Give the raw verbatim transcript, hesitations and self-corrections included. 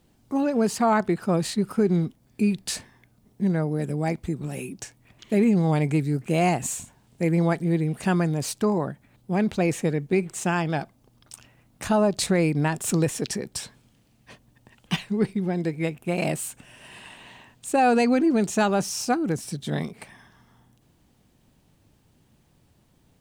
Well, it was hard because you couldn't eat, you know, where the white people ate. They didn't want to give you gas. They didn't want you to even come in the store. One place had a big sign up, color trade not solicited. We wanted to get gas. So they wouldn't even sell us sodas to drink.